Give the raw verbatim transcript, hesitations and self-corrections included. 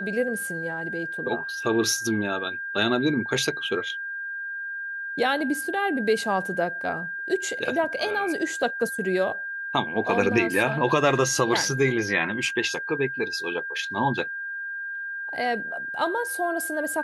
bilir misin yani Beytullah? Çok sabırsızım ya ben. Dayanabilir miyim? Kaç dakika sürer? Yani bir sürer bir beş altı dakika. Üç Ya, dakika en az e, üç dakika sürüyor. tamam o kadar Ondan değil ya. O sonra kadar da yani sabırsız değiliz yani. Üç beş dakika bekleriz ocak başında. Ne olacak? e, ama sonrasında mesela